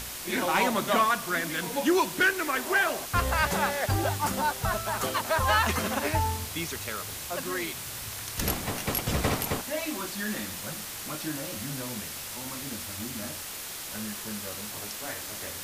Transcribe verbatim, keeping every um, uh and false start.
I am a god, Brandon. You will bend to my will! These are terrible. Agreed. Hey, what's your name? What? What's your name? You know me. Oh my goodness, have we met? I'm your twin brother. Oh, that's right. Okay.